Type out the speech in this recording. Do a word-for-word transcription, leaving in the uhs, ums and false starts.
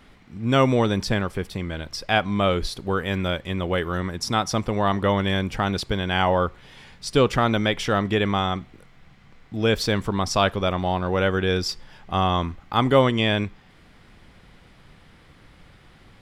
no more than ten or fifteen minutes at most. We're in the in the weight room. It's not something where I'm going in trying to spend an hour, still trying to make sure I'm getting my lifts in for my cycle that I'm on or whatever it is. Um, I'm going in